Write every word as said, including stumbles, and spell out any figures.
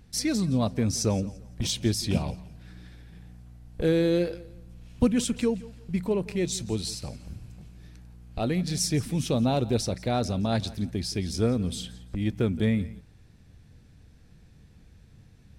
precisa de uma atenção especial. É, por isso que eu me coloquei à disposição. Além de ser funcionário dessa casa há mais de trinta e seis anos e também